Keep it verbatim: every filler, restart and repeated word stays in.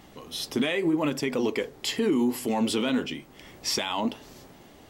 Today we want to take a look at two forms of energy, sound